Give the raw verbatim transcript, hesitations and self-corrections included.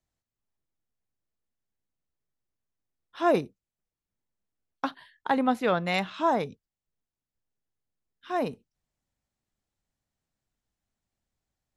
はい。あ、ありますよね。はい。はい。